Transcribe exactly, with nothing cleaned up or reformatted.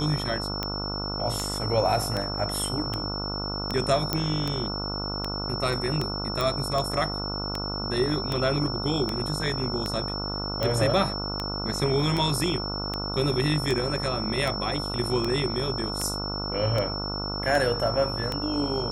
do Richarlison. Nossa, golaço, né? Absurdo. E eu tava com... Eu tava vendo e tava com sinal fraco. Daí mandaram no grupo gol e não tinha saído no gol, sabe? Eu pensei, uhum. bah, vai ser um gol normalzinho. Quando eu vejo ele virando aquela meia bike, aquele voleio, meu Deus. Aham. Uhum. Cara, eu tava vendo